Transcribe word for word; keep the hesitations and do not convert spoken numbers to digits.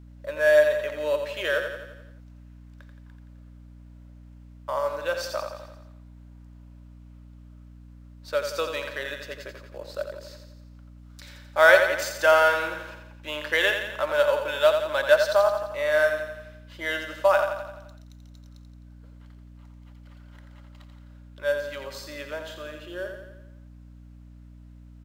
and then it will appear on the desktop. So it's still being created. It takes a couple of seconds. Alright, it's done being created. I'm going to open it up on my desktop, and here's the file. And as you will see eventually here,